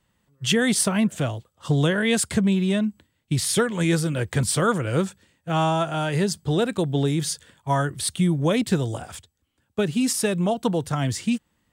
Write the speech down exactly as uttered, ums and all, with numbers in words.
Jerry Seinfeld, hilarious comedian. He certainly isn't a conservative. Uh, uh, his political beliefs are skew way to the left. But he said multiple times he